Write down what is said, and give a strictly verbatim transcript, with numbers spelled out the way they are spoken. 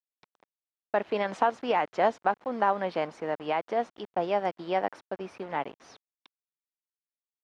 Per finançar els viatges, va fundar una agència de viatges i feia de guia d'expedicionaris.